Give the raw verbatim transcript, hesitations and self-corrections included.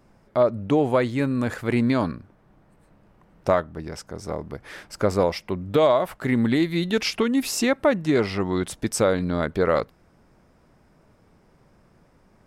довоенных времен, так бы я сказал бы, сказал, что да, в Кремле видят, что не все поддерживают специальную операцию.